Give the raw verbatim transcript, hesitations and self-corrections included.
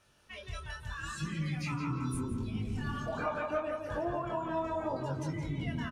我看看看，哦呦呦呦呦！